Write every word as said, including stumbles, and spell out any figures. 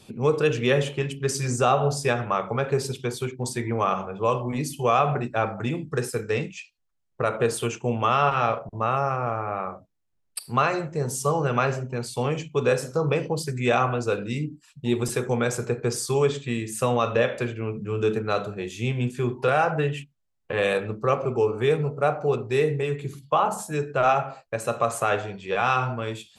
em outras guerras que eles precisavam se armar. Como é que essas pessoas conseguiam armas? Logo, isso abre, abriu um precedente para pessoas com má, má, má intenção, né, más intenções, pudessem também conseguir armas ali, e você começa a ter pessoas que são adeptas de um, de um determinado regime, infiltradas é, no próprio governo para poder meio que facilitar essa passagem de armas,